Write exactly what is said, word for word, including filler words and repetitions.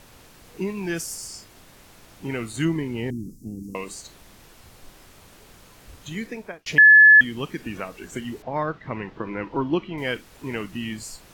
in this, you know, zooming in almost, do you think that changes how you look at these objects, that you are coming from them, or looking at, you know, these